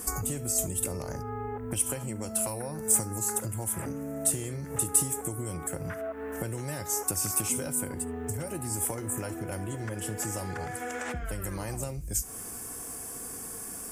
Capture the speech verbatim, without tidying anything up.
Und hier bist du nicht allein. Wir sprechen über Trauer, Verlust und Hoffnung. Themen, die tief berühren können. Wenn du merkst, dass es dir schwerfällt, hör dir diese Folge vielleicht mit einem lieben Menschen zusammen an. Denn gemeinsam ist